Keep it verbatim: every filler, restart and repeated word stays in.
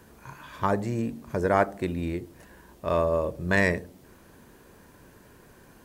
हाजी हजरात के लिए आ, मैं